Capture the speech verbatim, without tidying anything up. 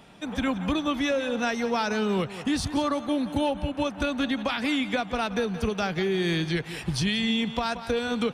Entre o Bruno Viana e o Arão, escorou com o corpo, botando de barriga para dentro da rede, de empatando.